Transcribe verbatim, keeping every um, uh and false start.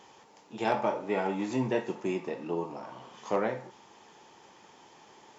ya but they are using that to pay that loan what correct